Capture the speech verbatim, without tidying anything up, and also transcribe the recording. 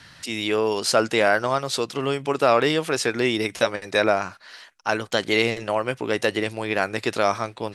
decidió saltearnos a nosotros los importadores y ofrecerle directamente a la, a los talleres enormes, porque hay talleres muy grandes que trabajan con